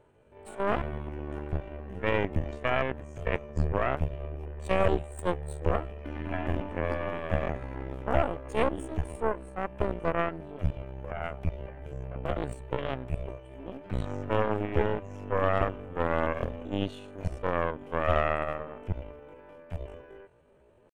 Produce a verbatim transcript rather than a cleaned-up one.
Baby child six, what? Child six, what? And, uh, well, child six what happened around here. Wow. That is very unfortunate. So we also have uh, issues of, uh,